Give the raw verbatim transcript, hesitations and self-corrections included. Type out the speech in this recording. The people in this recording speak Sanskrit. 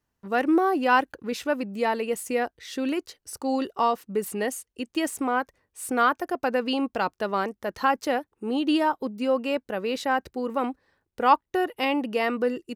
वर्मा यॉर्क विश्वविद्यालयस्य शुलिच् स्कूल् ऑफ़ बिज़नेस् इत्यस्मात् स्नातकपदवीं प्राप्तवान् तथा च मीडिया उद्योगे प्रवेशात् पूर्वं प्रोक्टर् अण्ड् गैम्बल्